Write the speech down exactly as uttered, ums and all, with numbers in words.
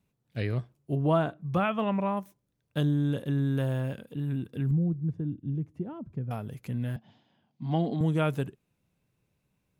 أيوة. وبعض الأمراض المود مثل الاكتئاب كذلك، إنه مو مو قادر